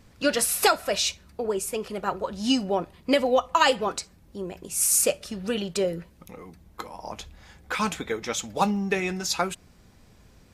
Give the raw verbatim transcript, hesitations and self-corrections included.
You're just selfish, always thinking about what you want, never what I want. You make me sick, you really do. Oh, God. Can't we go just one day in this house?